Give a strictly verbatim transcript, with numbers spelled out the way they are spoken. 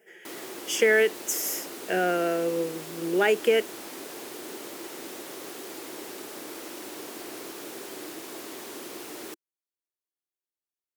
Share it, uh, like it.